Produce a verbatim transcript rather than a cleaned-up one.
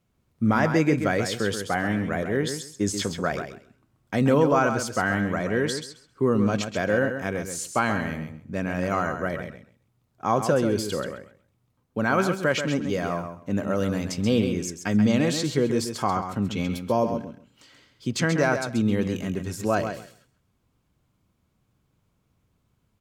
My big advice for aspiring writers is to write. I know a lot of aspiring writers who are much better at aspiring than they are at writing. I'll tell you a story. When I was a freshman at Yale in the early nineteen eighties, I managed to hear this talk from James Baldwin. He turned out to be near the end of his life.